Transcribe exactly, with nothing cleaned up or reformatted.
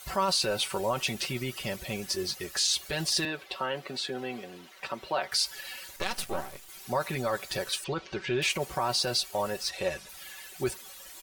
process for launching T V campaigns is expensive, time-consuming, and complex. That's why marketing architects flip the traditional process on its head. With